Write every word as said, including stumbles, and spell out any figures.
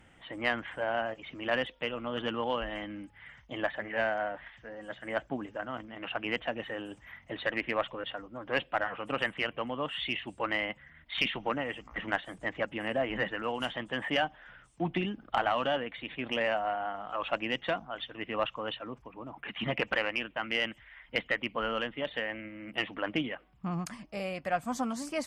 enseñanza y similares, pero no desde luego en, en la sanidad en la sanidad pública, ¿no? En, en Osakidetza, que es el, el Servicio Vasco de Salud, ¿no? Entonces, para nosotros, en cierto modo, sí supone sí supone es, es una sentencia pionera y desde luego una sentencia útil a la hora de exigirle a, a Osakidetza, al Servicio Vasco de Salud, pues bueno, que tiene que prevenir también este tipo de dolencias en, en su plantilla. Uh-huh. Eh, pero Alfonso, no sé si es